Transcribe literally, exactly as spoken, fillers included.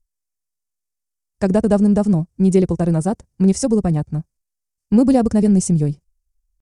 Когда-то давным-давно, недели полторы назад, мне все было понятно. Мы были обыкновенной семьей.